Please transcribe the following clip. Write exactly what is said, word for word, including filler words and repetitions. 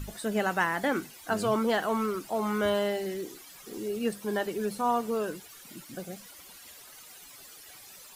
också hela världen. Alltså mm. om, om, om just när det U S A går,